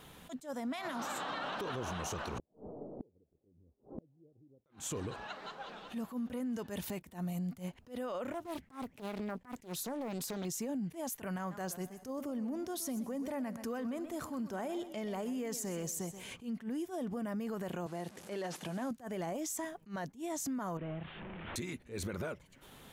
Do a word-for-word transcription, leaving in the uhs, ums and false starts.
Mucho de menos. Todos nosotros. Solo. Lo comprendo perfectamente, pero Robert Parker no partió solo en su misión. De astronautas de todo el mundo se encuentran actualmente junto a él en la I S S, incluido el buen amigo de Robert, el astronauta de la E S A, Matthias Maurer. Sí, es verdad.